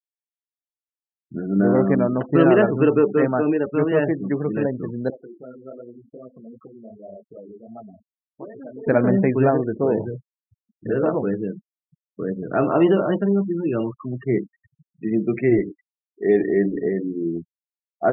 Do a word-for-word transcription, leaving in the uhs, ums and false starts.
Una... Yo creo que no, no pero mira, pero, pero, pero, pero mira, pero yo, creo que, yo creo que la intención de literalmente aislados de todo. De verdad puede ser, puede ser. A, a mí, a mí también me pienso, digamos, como que yo siento que el, el, el